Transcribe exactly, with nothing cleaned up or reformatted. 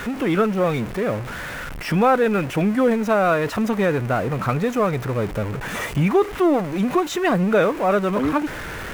또 이런 조항이 있대요. 주말에는 종교 행사에 참석해야 된다. 이런 강제 조항이 들어가 있다고. 이것도 인권 침해 아닌가요? 말하자면. 아니,